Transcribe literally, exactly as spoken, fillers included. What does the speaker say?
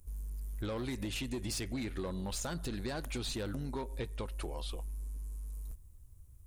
Lolly decide di seguirlo nonostante il viaggio sia lungo e tortuoso.